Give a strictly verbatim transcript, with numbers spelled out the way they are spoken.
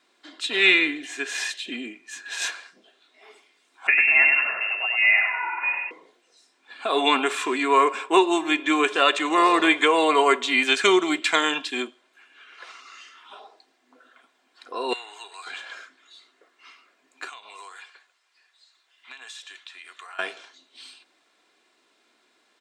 Jesus, Jesus. How wonderful you are. What would we do without you? Where would we go, Lord Jesus? Who would we turn to? Oh, Lord. Come, Lord. Minister to your bride.